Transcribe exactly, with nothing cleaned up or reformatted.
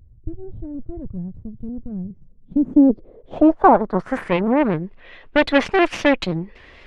Being shown photographs of Jenny Bryce, she said she thought it was the same woman, but was not certain.